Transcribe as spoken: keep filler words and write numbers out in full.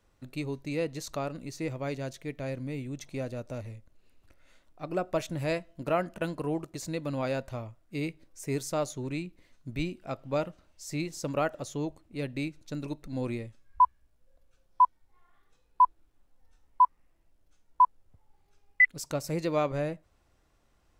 की होती है, जिस कारण इसे हवाई जहाज के टायर में यूज किया जाता है। अगला प्रश्न है, ग्रैंड ट्रंक रोड किसने बनवाया था? ए शेरशाह सूरी, बी अकबर, सी सम्राट अशोक या डी चंद्रगुप्त मौर्य। इसका सही जवाब है